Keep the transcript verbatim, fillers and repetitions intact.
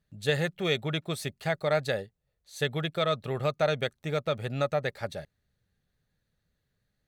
ଯେହେତୁ ଏଗୁଡ଼ିକୁ ଶିକ୍ଷା କରାଯାଏ, ସେଗୁଡ଼ିକର ଦୃଢ଼ତାରେ ବ୍ୟକ୍ତିଗତ ଭିନ୍ନତା ଦେଖାଯାଏ ।